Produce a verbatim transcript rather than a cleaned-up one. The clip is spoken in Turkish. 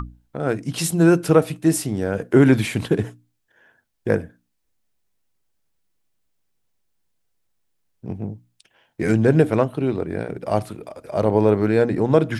Ha, ikisinde de trafiktesin ya. Öyle düşün. Yani. Hı hı. Ya önlerine falan kırıyorlar ya. Artık arabaları böyle yani onlar